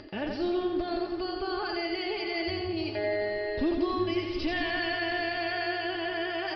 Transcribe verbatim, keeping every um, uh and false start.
Erzurum bağında da leley leley kurdum iskelet.